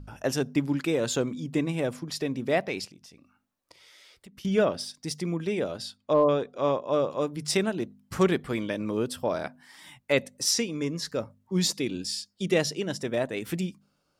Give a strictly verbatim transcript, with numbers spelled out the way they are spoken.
altså det vulgære, som i denne her fuldstændig hverdagslige ting. Det piger os, det stimulerer os, og, og, og, og vi tænder lidt på det på en eller anden måde, tror jeg. At se mennesker udstilles i deres inderste hverdag, fordi